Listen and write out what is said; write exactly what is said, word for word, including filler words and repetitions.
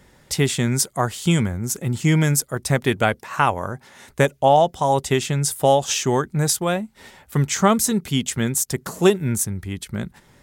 politicians are humans and humans are tempted by power, that all politicians fall short in this way? From Trump's impeachments to Clinton's impeachment,